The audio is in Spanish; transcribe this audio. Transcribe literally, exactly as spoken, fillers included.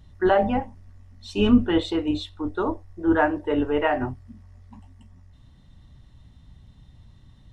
playa siempre se disputó durante el verano.